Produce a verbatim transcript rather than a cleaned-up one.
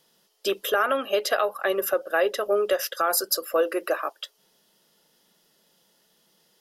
Die Planung hätte auch eine Verbreiterung der Straße zur Folge gehabt.